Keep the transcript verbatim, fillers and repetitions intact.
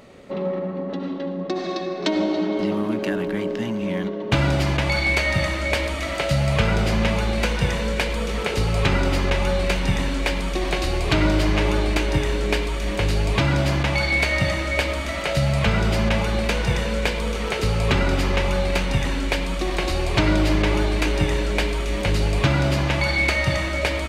Yeah, well, we've got a great thing here.